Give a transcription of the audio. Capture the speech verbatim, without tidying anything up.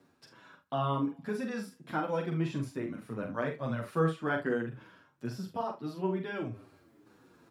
Um, because it is kind of like a mission statement for them, right? On their first record, this is pop, this is what we do.